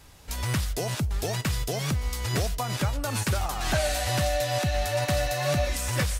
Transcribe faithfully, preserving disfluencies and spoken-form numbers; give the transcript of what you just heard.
Op, op, op, op aan Gangnam Style. Hey, sexy